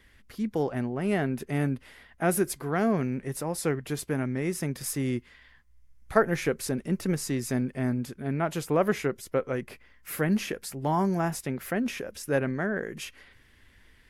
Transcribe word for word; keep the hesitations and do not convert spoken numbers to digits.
people and land. And as it's grown, it's also just been amazing to see partnerships and intimacies and, and, and not just loverships, but like friendships, long lasting friendships that emerge.